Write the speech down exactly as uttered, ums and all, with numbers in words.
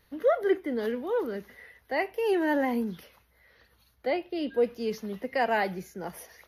Бублик ти наш, бублик. Такий маленький. Такий потішний, така радість у нас.